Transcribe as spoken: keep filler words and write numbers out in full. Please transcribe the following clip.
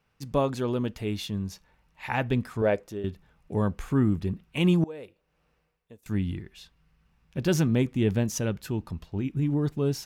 these bugs or limitations have been corrected or improved in any way in three years. That doesn't make the event setup tool completely worthless.